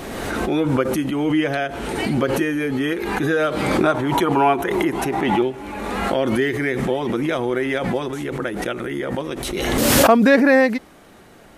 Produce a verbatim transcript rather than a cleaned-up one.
ਉਹ ਬੱਚੇ ਜੋ ਵੀ ਹੈ ਬੱਚੇ ਜੇ ਕਿਸੇ ਦਾ ਫਿਊਚਰ ਬਣਾਉਣਾ ਤਾਂ ਇੱਥੇ ਭੇਜੋ और देख रेख बहुत बढ़िया हो रही है, बहुत बढ़िया पढ़ाई चल रही है, बहुत अच्छी है। हम देख रहे हैं कि